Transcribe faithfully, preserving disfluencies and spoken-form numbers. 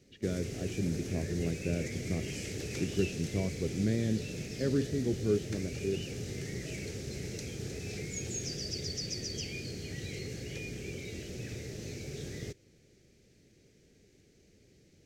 Guys, I shouldn't be talking like that. It's not good Christian talk, but man, every single person on that is.